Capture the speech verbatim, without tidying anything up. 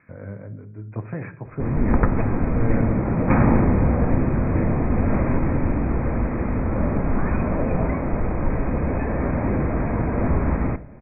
Uh, dat zegt toch veel meer. Uh,